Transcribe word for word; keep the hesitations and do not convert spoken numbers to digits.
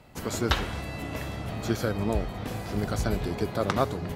少しずつ小さいものを積み重ねていけたらなと思う。